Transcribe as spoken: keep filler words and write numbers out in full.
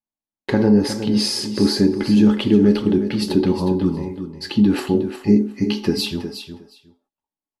Kananaskis possède plusieurs kilomètres de pistes de randonnée, ski de fond et équitation.